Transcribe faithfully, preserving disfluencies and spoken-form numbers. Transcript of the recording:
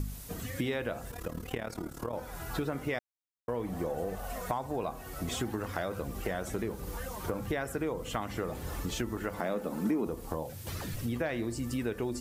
Beta 等 P S 五 Pro， 就算 P S 五 Pro 有发布了，你是不是还要等 P S 六？ 等 P S 六 上市了，你是不是还要等六的 Pro？ 一代游戏机的周期